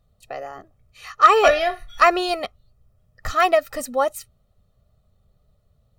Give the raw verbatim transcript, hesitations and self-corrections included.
by that. I, Are you? I mean, kind of, because what's